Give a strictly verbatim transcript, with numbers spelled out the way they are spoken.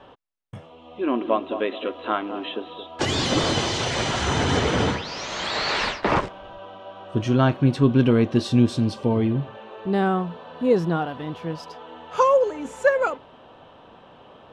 You don't want to waste your time, Lucius. Would you like me to obliterate this nuisance for you? No, he is not of interest. Holy syrup!